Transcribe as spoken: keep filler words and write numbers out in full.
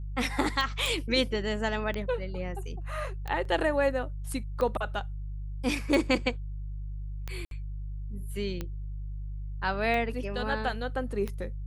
Viste, te salen varias playlists así. Ah, está re bueno. Psicópata. Sí. A ver, ¿qué Tristona más? tan- no tan triste.